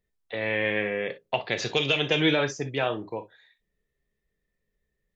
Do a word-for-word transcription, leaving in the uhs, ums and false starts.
Eh, ok, se quello davanti a lui l'avesse bianco.